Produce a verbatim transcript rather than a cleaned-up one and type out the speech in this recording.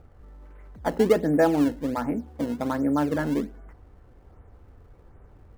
Aquí ya tendremos nuestra imagen en un tamaño más grande